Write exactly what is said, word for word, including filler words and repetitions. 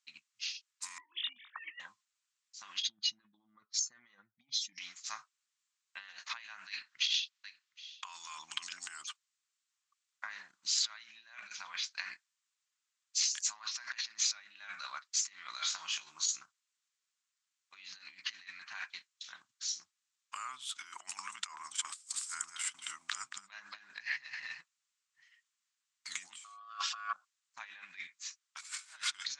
birikmiş. Bu şekilde savaşın içinde bulunmak istemeyen bir sürü insan e, Tayland'a gitmiş. gitmiş. Allah Allah, bunu bilmiyordum. Aynen. İsrailliler de savaşta, yani savaştan kaçan İsrailliler de var. İstemiyorlar savaş olmasını. O yüzden ülkelerini terk etmişler bu kısmı. Bayağı e, onurlu bir davranış aslında yani düşündüğümden. Ben ben de. İlginç. Tayland'a git. Çok güzel